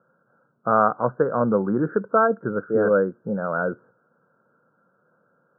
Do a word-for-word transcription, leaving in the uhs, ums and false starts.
Uh, I'll say on the leadership side, because I feel yeah. like, you know, as